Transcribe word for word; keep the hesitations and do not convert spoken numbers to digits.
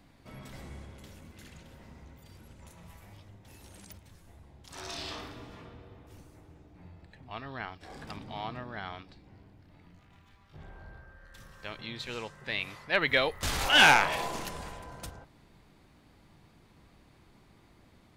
Come on around. Come on around. Don't use your little thing. There we go. Ah!